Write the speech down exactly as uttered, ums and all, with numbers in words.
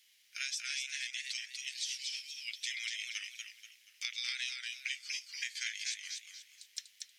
Resterà inedito il suo ultimo libro, Parlare in pubblico e carisma.